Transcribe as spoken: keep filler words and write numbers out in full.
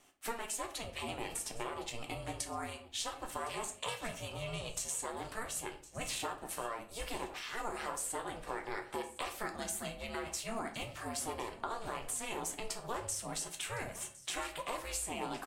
From accepting payments to managing inventory, Shopify has everything you need to sell in person. With Shopify, you get a powerhouse selling partner that effortlessly unites your in-person and online sales into one source of truth. Track every sale